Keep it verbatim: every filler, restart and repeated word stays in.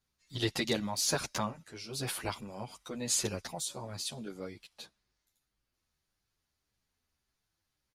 Il est également certain que Joseph Larmor connaissait la transformation de Voigt.